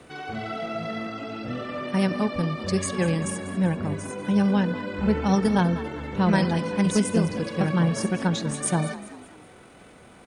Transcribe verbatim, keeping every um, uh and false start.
I am open to experience miracles. I am one with all the love, power, my life, and wisdom of my superconscious self.